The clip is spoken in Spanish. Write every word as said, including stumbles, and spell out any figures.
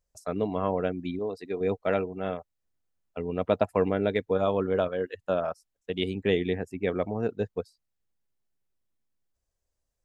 pasando más ahora en vivo, así que voy a buscar alguna, alguna plataforma en la que pueda volver a ver estas series increíbles, así que hablamos de- después.